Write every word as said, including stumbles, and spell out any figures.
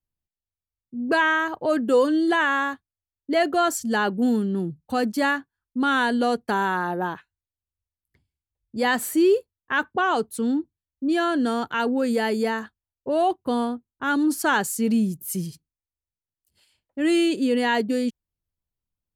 Gba odò ńlá Lagos Lagoon kọjá máa lọ tààrà. Yà sí apá ọ̀tún ní ọ̀nà Àwóyàyà ọ̀kan Amusa Síríìtì. Rin ìrìnàjò